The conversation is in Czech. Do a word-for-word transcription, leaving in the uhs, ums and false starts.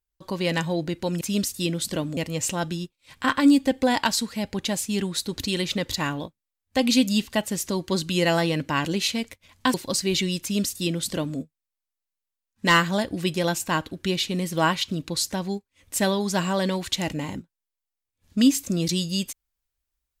celkově na houby po měsícím stínu stromů poměrně slabý a ani teplé a suché počasí růstu příliš nepřálo. Takže dívka cestou pozbírala jen pár lišek a v osvěžujícím stínu stromů. Náhle uviděla stát u pěšiny zvláštní postavu, celou zahalenou v černém. Místní řídící